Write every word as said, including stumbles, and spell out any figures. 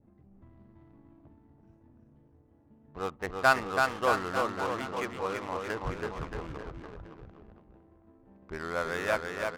protestando solo en un boliche podemos ser filosofía. Pero la realidad